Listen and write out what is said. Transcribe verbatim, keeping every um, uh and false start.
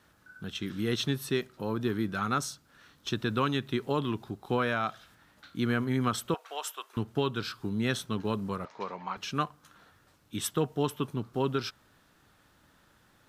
Znači, vijećnici, ovdje vi danas ćete donijeti odluku koja ima sto posto podršku mjesnog odbora Koromačno i sto posto podršku